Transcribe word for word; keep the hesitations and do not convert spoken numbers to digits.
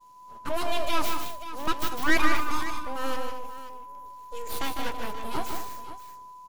And then you just mix one up and then you shake it up like this.